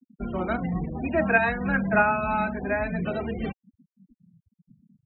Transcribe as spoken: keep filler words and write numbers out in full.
personas y te traen una entrada, te traen todos los